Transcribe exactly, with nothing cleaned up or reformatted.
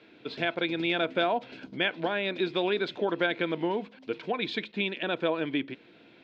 What's happening in the N F L? Matt Ryan is the latest quarterback on the move, the twenty sixteen N F L M V P.